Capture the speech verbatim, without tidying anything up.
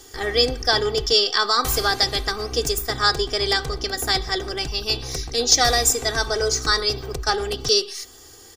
Rind colony के आवाम से वादा करता हूं कि जिस तरह दीगर इलाकों के मसाइल हल हो रहे हैं, इंशाल्लाह इसी तरह बलोच खान रिंद कॉलोनी के